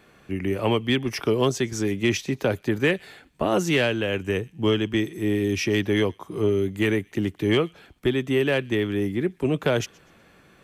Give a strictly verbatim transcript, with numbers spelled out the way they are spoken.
Ama bir buçuk ay on sekiz aya geçtiği takdirde bazı yerlerde böyle bir e, şey de yok, e, gereklilik de yok. Belediyeler devreye girip bunu karşı